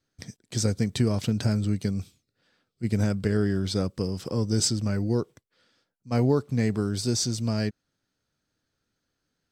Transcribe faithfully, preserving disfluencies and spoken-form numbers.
because I think too oftentimes we can, we can have barriers up of, oh, this is my work, my work neighbors. This is my,